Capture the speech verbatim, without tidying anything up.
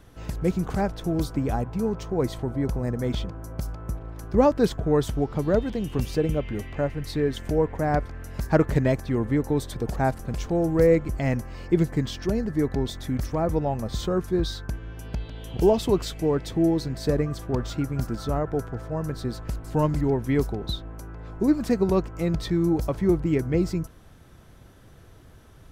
making craft tools the ideal choice for vehicle animation. Throughout this course, we'll cover everything from setting up your preferences for craft, how to connect your vehicles to the craft control rig, and even constrain the vehicles to drive along a surface. We'll also explore tools and settings for achieving desirable performances from your vehicles. We'll even take a look into a few of the amazing